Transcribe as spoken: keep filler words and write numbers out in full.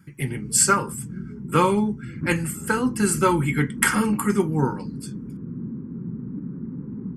in himself, though, and felt as though he could conquer the world.